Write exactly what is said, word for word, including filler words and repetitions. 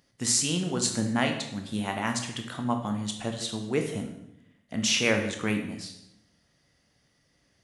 The scene was the night when he had asked her to come up on his pedestal with him and share his greatness.